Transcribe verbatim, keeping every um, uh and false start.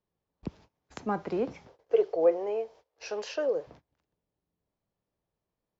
смотреть прикольные шиншиллы.